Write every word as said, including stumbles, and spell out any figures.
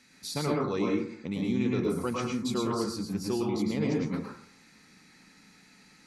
Centerplate, and a unit of the French Food Services and Facilities Management